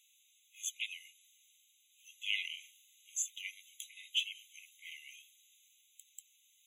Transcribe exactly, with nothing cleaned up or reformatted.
His mother, Latara, is the daughter of the former chief of Matamara.